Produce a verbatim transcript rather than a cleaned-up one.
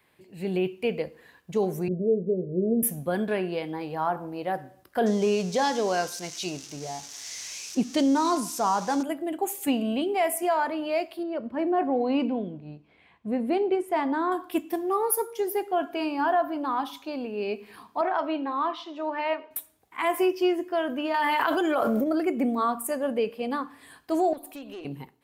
Related जो video जो reels बन रही है ना यार, मेरा कलेजा जो है उसने चीर दिया है। इतना ज़्यादा मतलब मेरे को फीलिंग ऐसी आ रही है कि भाई मैं रो ही दूंगी। विविन डिसैना कितना सब चीज़ें करते हैं यार अविनाश के लिए, और अविनाश जो है ऐसी चीज़ कर दिया है। अगर मतलब कि दिमाग से अगर देखें ना तो वो उसकी गेम है।